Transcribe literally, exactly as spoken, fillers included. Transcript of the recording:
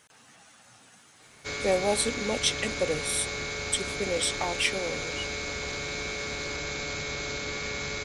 There wasn't much impetus to finish our chores.